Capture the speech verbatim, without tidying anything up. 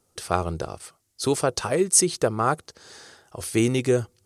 fahren darf. So verteilt sich der Markt auf wenige